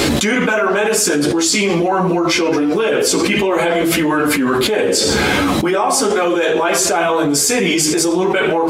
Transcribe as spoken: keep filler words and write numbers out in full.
Due to better medicines, we're seeing more and more children live, so people are having fewer and fewer kids. We also know that lifestyle in the cities is a little bit more